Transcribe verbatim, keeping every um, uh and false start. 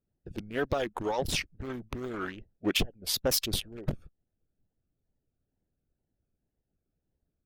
The nearby Gralsbury brewery, which had an asbestos roof.